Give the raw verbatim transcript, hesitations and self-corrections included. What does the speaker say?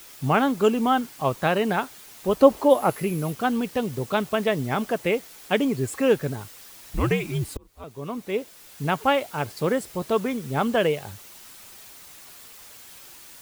ᱢᱟᱲᱟᱝ ᱜᱟᱹᱞᱤᱢᱟᱱ ᱟᱣᱛᱟ ᱨᱮᱱᱟᱜ ᱯᱚᱛᱚᱵ ᱠᱚ ᱟᱹᱠᱷᱨᱤᱧ ᱱᱚᱝᱠᱟᱱ ᱢᱤᱫᱴᱟᱝ ᱫᱚᱠᱟᱱ ᱯᱟᱸᱡᱟ ᱧᱟᱢ ᱠᱟᱛᱮ ᱟᱹᱰᱤᱧ ᱨᱟᱹᱥᱠᱟᱹ ᱟᱠᱟᱱᱟ ᱾ ᱱᱚᱰᱮ ᱤᱧ ᱥᱚᱨᱯᱷᱟ ᱜᱚᱱᱚᱝ ᱛᱮ ᱱᱟᱯᱟᱭ ᱟᱨ ᱥᱚᱨᱮᱥ ᱯᱚᱛᱚᱵ ᱤᱧ ᱧᱟᱢ ᱫᱟᱲᱮᱭᱟᱜᱼᱟ ᱾